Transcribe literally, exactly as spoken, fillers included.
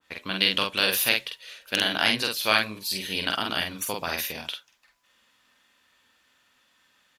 merkt man den Doppler-Effekt, wenn ein Einsatzwagen mit Sirene an einem vorbeifährt.